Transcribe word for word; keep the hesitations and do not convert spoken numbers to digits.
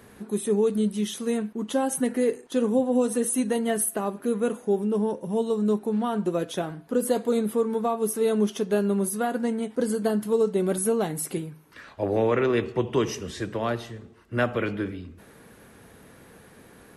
Сьогодні дійшли учасники чергового засідання Ставки Верховного Головнокомандувача. Про це поінформував у своєму щоденному зверненні президент Володимир Зеленський. Обговорили поточну ситуацію на передовій.